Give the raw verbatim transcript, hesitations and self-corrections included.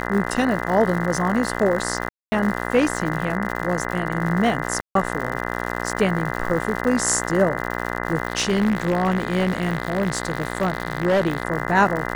Lieutenant Alden was on his horse, and facing him was an immense buffalo, standing perfectly still, with chin drawn in and horns to the front, ready for battle.